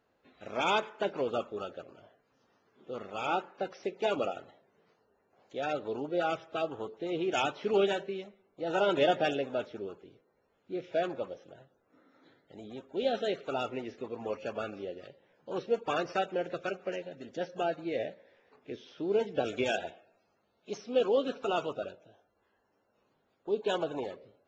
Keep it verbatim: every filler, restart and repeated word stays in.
रात तक रोजा पूरा करना है। तो रात तक से क्या मुराद है? क्या गुरूब आफ्ताब होते ही रात शुरू हो जाती है या जरा अंधेरा फैलने के बाद शुरू होती है? ये फहम का मसला है। यानी ये कोई ऐसा इख्तलाफ नहीं जिसके ऊपर मोर्चा बांध लिया जाए और उसमें पांच सात मिनट का फर्क पड़ेगा। दिलचस्प बात यह है कि सूरज ढल गया है, इसमें रोज इख्तलाफ होता रहता है, कोई क़यामत नहीं आती।